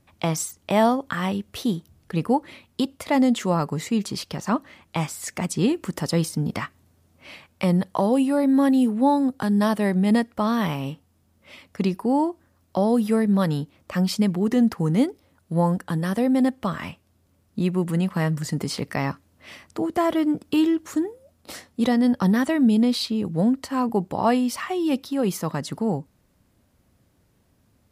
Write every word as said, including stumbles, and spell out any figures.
에스-엘-아이-피 그리고 it라는 주어하고 수일치시켜서 s까지 붙어져 있습니다. And all your money won't another minute buy. 그리고 all your money, 당신의 모든 돈은 won't another minute buy. 이 부분이 과연 무슨 뜻일까요? 또 다른 일 분이라는 another minute이 won't하고 buy 사이에 끼어 있어가지고